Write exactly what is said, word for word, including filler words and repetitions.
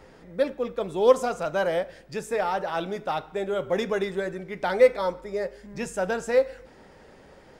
बिल्कुल कमजोर सा सदर है जिससे आज आलमी ताकतें जो है बड़ी बड़ी जो है जिनकी टांगे कांपती हैं, जिस सदर से